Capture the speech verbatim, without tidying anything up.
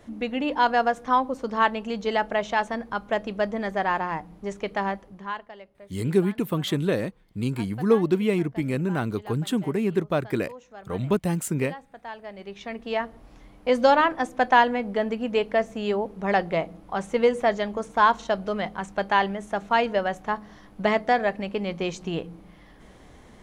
बिगड़ी अव्यवस्थाओं को सुधारने के लिए जिला प्रशासन अब प्रतिबद्ध नजर आ रहा है, जिसके तहत धार कलेक्टर எங்க வீட்டு ஃபங்க்ஷன்ல நீங்க இவ்ளோ உதவியா இருப்பீங்கன்னு நாங்க கொஞ்சம் கூட எதிர்பார்க்கல. ரொம்ப தேங்க்ஸ்ங்க. अस्पताल का निरीक्षण किया. इस दौरान अस्पताल में गंदगी देखकर सीईओ भड़क गए और सिविल सर्जन को साफ शब्दों में अस्पताल में सफाई व्यवस्था बेहतर रखने के निर्देश दिए.